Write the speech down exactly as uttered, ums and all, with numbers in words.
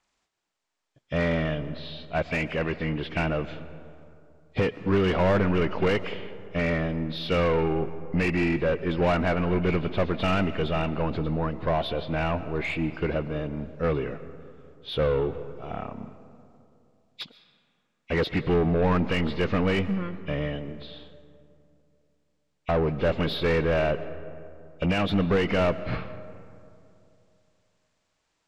And I think everything just kind of hit really hard and really quick. And so maybe that is why I'm having a little bit of a tougher time, because I'm going through the mourning process now, where she could have been earlier. So um, I guess people mourn things differently, mm-hmm. and I would definitely say that announcing the breakup